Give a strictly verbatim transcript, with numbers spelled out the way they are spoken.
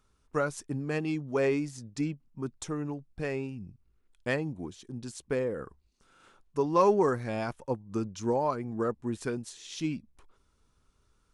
express in many ways deep maternal pain, anguish, and despair. The lower half of the drawing represents sheep,